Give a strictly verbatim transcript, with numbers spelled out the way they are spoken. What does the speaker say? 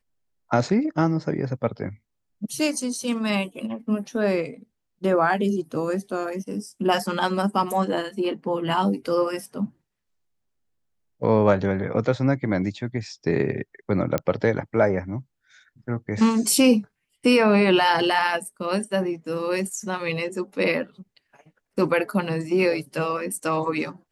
¿Ah, sí? Ah, no sabía esa parte. Sí, sí, sí, me llenas mucho de, de bares y todo esto a veces, las zonas más famosas y el poblado y todo esto. Oh, vale, vale. Otra zona que me han dicho que, este, bueno, la parte de las playas, ¿no? Creo que Mm, es, sí, sí, obvio, la, las costas y todo esto también es súper, súper conocido y todo esto, obvio.